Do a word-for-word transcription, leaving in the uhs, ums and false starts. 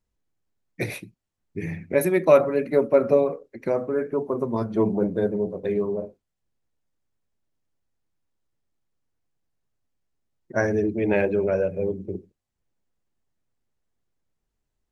वैसे भी कॉर्पोरेट के ऊपर तो कॉर्पोरेट के ऊपर तो बहुत जोक बनते हैं, तुम्हें पता ही होगा। आए दिन कोई नया जोक आ जाता है बिल्कुल।